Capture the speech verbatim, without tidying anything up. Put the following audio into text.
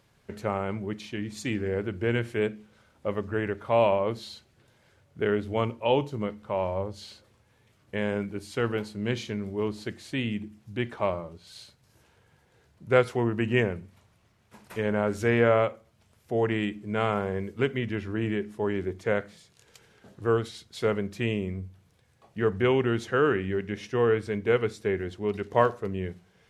time, which you see there, the benefit of a greater cause. There is one ultimate cause, and the servant's mission will succeed because. That's where we begin. In Isaiah forty-nine, let me just read it for you, the text. Verse seventeen, your builders hurry, your destroyers and devastators will depart from you.